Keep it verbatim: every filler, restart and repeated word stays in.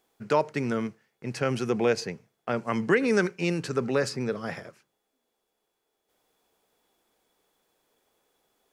adopting them in terms of the blessing. I'm, I'm bringing them into the blessing that I have.